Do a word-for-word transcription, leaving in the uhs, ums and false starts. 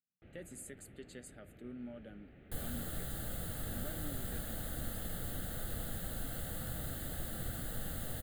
thirty-six pitchers have thrown more than one wicket, and one more wicket